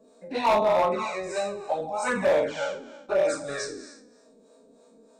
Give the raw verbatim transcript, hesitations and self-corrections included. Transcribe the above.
Hitting on the body is in opposite direction to the displacement.